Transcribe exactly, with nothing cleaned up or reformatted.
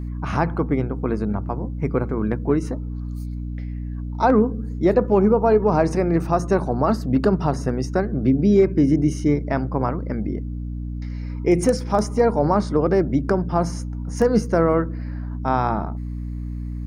hard copy কিন্তু কলেজত নাপাব সেই কথাটো উল্লেখ কৰিছে আৰু ইয়াতে পঢ়িব পাৰিব higher secondary first year commerce BCom first semester BBA PGDCA MCom আৰু MBA HS first year commerce লগতে বিকম ফাৰ্ষ্ট সেমিষ্টাৰৰ